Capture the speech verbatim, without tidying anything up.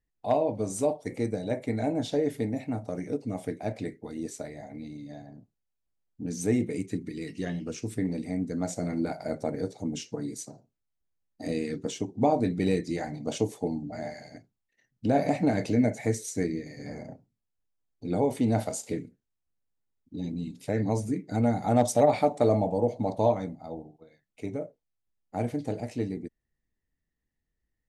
اه بالظبط كده، لكن انا شايف ان احنا طريقتنا في الاكل كويسه يعني، آه، مش زي بقيه البلاد. يعني بشوف ان الهند مثلا لا طريقتها مش كويسه. آه، بشوف بعض البلاد يعني بشوفهم، آه، لا احنا اكلنا تحس آه، اللي هو فيه نفس كده. يعني فاهم قصدي؟ انا انا بصراحه حتى لما بروح مطاعم او كده، عارف انت الاكل اللي